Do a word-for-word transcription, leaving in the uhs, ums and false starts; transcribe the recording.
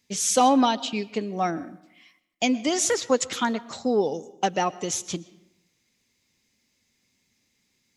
There's so much you can learn. And this is what's kind of cool about this today.